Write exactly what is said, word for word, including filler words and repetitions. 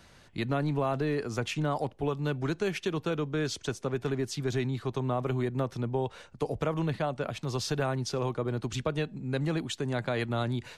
Jednání vlády začíná odpoledne. Budete ještě do té doby s představiteli věcí veřejných o tom návrhu jednat, nebo to opravdu necháte až na zasedání celého kabinetu? Případně neměli už jste nějaká jednání